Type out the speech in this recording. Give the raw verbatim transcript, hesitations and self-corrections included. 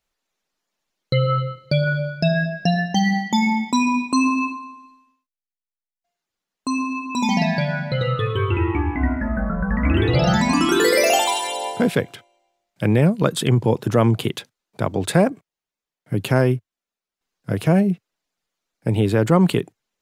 Perfect. And now let's import the drum kit. Double tap. OK. OK. And here's our drum kit.